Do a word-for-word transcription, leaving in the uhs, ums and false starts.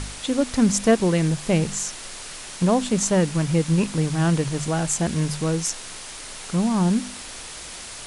She looked him steadily in the face, and all she said when he had neatly rounded his last sentence was, "Go on."